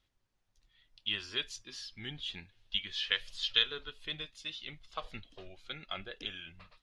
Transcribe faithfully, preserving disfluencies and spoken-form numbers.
Ihr Sitz ist München, die Geschäftsstelle befindet sich in Pfaffenhofen an der Ilm.